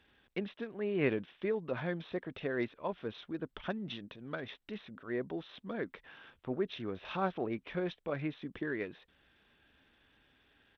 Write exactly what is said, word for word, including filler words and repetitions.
Instantly it had filled the Home Secretary's office with a pungent and most disagreeable smoke, for which he was heartily cursed by his superiors.